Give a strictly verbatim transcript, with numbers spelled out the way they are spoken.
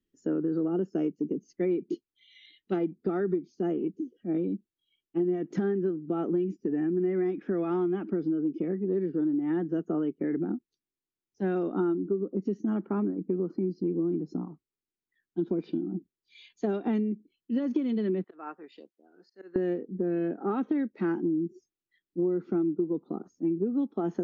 So there's a lot of sites that get scraped by garbage sites, right? And they had tons of bot links to them, and they rank for a while, and that person doesn't care because they're just running ads. That's all they cared about. So um, Google, it's just not a problem that Google seems to be willing to solve, unfortunately. So, and it does get into the myth of authorship, though. So the, the author patents were from Google Plus, and Google Plus has